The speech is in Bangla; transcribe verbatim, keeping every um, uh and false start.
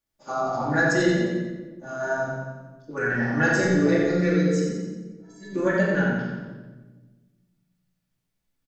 আহ, আমরা যে আহ, কি বলে না, আমরা যে গ্রহের মধ্যে রয়েছি সেই গ্রহটার নাম কি?